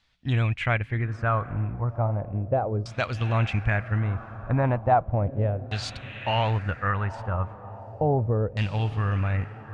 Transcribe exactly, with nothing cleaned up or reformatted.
you know, try to figure this out and work on it. And that was that was the launching pad for me. And then at that point, yeah, just all of the early stuff over and over my